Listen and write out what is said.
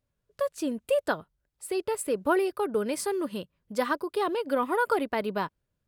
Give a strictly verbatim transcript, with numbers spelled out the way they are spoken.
ମୁଁ ତ ଚିନ୍ତିତ, ସେଇଟା ସେଭଳି ଏକ ଡୋନେସନ୍ ନୁହେଁ ଯାହାକୁ କି ଆମେ ଗ୍ରହଣ କରିପାରିବା।